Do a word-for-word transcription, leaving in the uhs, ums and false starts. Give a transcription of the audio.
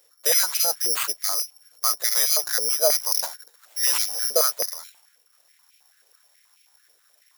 Té l'entrada principal pel carrer del Camí de la Torre, més amunt de la torre.